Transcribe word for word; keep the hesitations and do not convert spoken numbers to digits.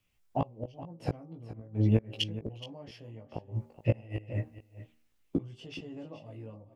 Abi o zaman temelde dönmemiz gerekecek. O zaman şey yapalım. Ee, ülke şeylerini ayıralım.